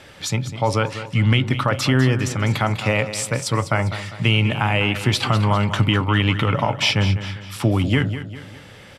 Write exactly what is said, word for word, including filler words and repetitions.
percent deposit, you meet the criteria, there's some income caps, that sort of thing, then a first home loan could be a really good option for you.